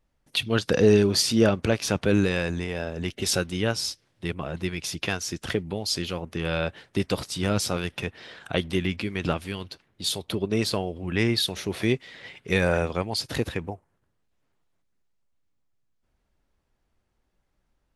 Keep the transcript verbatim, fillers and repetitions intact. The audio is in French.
Tu manges euh, aussi un plat qui s'appelle euh, les, euh, les quesadillas des, Ma- des Mexicains. C'est très bon. C'est genre des, euh, des tortillas avec, euh, avec des légumes et de la viande. Ils sont tournés, ils sont enroulés, ils sont chauffés. Et euh, vraiment, c'est très très bon.